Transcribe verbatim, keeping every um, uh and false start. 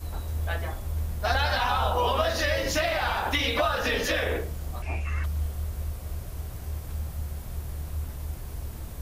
大家，大家好，我们是谢雅地瓜子士。